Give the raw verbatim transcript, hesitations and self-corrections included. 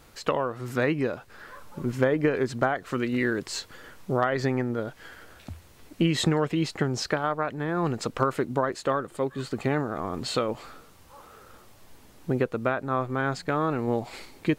star Vega. Vega is back for the year. It's rising in the east northeastern sky right now, and it's a perfect bright star to focus the camera on. So we get the Bahtinov mask on, and we'll get